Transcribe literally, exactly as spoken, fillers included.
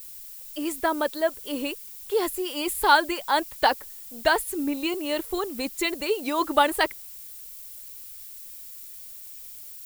ਇਸ ਦਾ ਮਤਲਬ ਇਹ ਕੀ ਅਸੀਂ ਇਸ ਸਾਲ ਦੇ ਅੰਤ ਤੱਕ ਦਸ ਮਿਲੀਅਨ ਈਅਰਫੋਨ ਵੇਚਣ ਦੇ ਯੋਗ ਬਣ ਸਕ